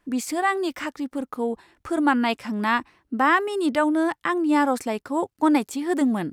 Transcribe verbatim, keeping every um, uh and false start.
बिसोर आंनि खाख्रिफोरखौ फोर्मान नायखांना बा मिनिटआवनो आंनि आर'जलाइखौ गनायथि होदोंमोन।